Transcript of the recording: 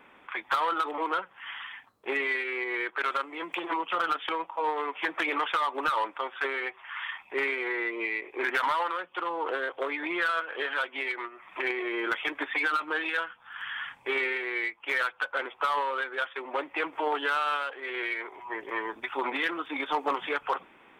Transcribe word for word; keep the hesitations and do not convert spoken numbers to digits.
afectados en la comuna, eh, pero también tiene mucha relación con gente que no se ha vacunado. Entonces, eh, el llamado nuestro eh, hoy día es a que eh, la gente siga las medidas eh, que han estado desde hace un buen tiempo ya eh, eh, difundiéndose y que son conocidas por